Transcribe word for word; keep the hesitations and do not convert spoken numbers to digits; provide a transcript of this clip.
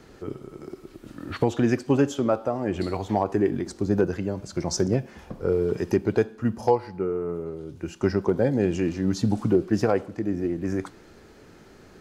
Euh, je pense que les exposés de ce matin, et j'ai malheureusement raté l'exposé d'Adrien parce que j'enseignais, euh, étaient peut-être plus proches de, de ce que je connais, mais j'ai eu aussi beaucoup de plaisir à écouter les, les exposés.